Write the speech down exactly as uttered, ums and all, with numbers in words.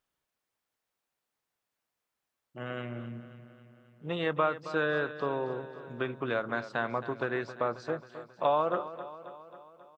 हुँ। नहीं, ये बात से तो बिल्कुल यार मैं सहमत हूँ तेरी इस बात से और